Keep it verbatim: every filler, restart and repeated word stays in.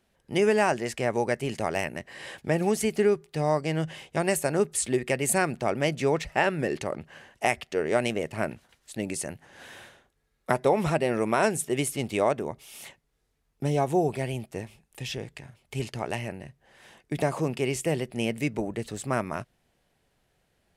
Nu eller aldrig ska jag våga tilltala henne. Men hon sitter upptagen och jag nästan uppslukad i samtal med George Hamilton. Actor, ja ni vet han, snyggisen. Att de hade en romans, det visste inte jag då. Men jag vågar inte försöka tilltala henne. Utan sjunker istället ned vid bordet hos mamma.